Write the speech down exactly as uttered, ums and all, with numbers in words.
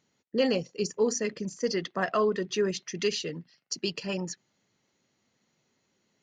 Lilith is also considered by older Jewish tradition to be Cain's